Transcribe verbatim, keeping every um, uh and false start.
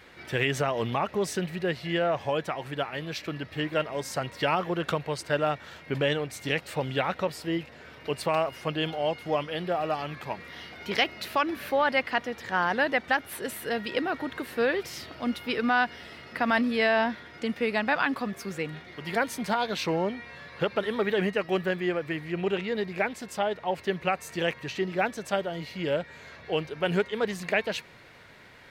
Teresa und Markus sind wieder hier, heute auch wieder eine Stunde pilgern aus Santiago de Compostela. Wir melden uns direkt vom Jakobsweg und zwar von dem Ort, wo am Ende alle ankommen. Direkt von vor der Kathedrale. Der Platz ist äh, wie immer gut gefüllt und wie immer kann man hier den Pilgern beim Ankommen zusehen. Und die ganzen Tage schon hört man immer wieder im Hintergrund, wenn wir, wir moderieren hier die ganze Zeit auf dem Platz direkt. Wir stehen die ganze Zeit eigentlich hier und man hört immer diesen Gleiter